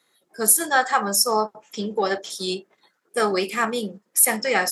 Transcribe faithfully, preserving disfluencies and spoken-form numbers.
可是呢，他们说苹果的皮的维他命相对来